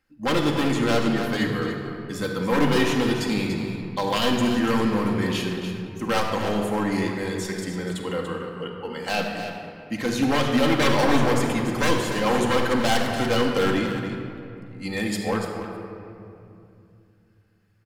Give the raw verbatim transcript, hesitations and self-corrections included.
One of the things you have in your favor is that the motivation of the team aligns with your own motivation throughout the whole forty-eight minutes, sixty minutes, whatever, what may happen. Because you want the underdog always wants to keep it close. They always want to come back if they're down thirty in any sport.